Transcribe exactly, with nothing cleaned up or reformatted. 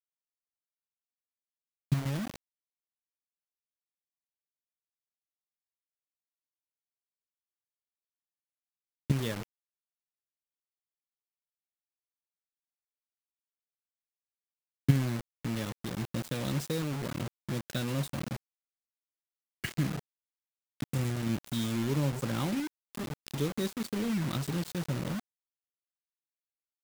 Bien. Mm, bien, bien. Entonces van a ser, bueno, mientras no son. Mm, y uno brown, creo que eso sería más silencioso, ¿no?